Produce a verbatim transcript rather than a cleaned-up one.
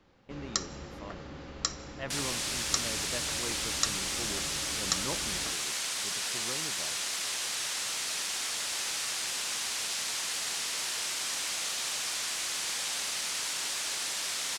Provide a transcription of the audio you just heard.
In the years that followed, everyone seems to know the best way for us to move forward or not move forward with the coronavirus.